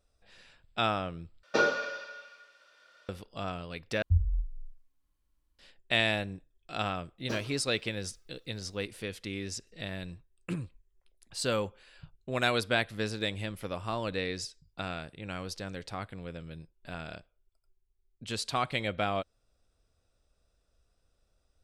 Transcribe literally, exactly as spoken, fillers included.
Um, of uh, like death, and um, you know, he's like in his in his late fifties, and so when I was back visiting him for the holidays, uh, you know, I was down there talking with him and uh, just talking about